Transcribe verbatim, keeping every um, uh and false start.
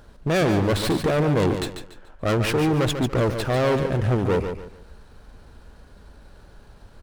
Now you must sit down and eat. I am sure you must be both tired and hungry.